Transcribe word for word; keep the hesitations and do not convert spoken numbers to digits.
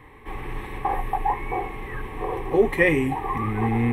Okay. Mm.